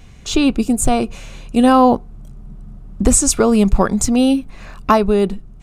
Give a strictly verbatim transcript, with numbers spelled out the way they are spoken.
cheap. You can say, you know, this is really important to me. I would